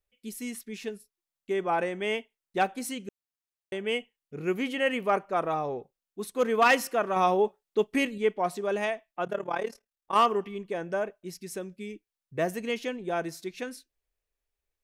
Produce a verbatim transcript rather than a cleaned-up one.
किसी स्पीशीज के बारे में या किसी बारे में रिविजनरी वर्क कर रहा हो, उसको रिवाइज कर रहा हो, तो फिर ये पॉसिबल है। अदरवाइज आम रूटीन के अंदर इस किस्म की डेजिग्नेशन या रिस्ट्रिक्शंस